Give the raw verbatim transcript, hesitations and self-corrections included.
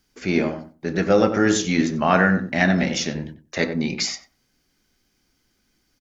feel, the developers used modern animation techniques.